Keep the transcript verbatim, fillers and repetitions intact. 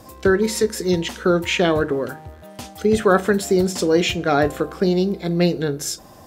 thirty-six inch curved shower door. Please reference the installation guide for cleaning and maintenance.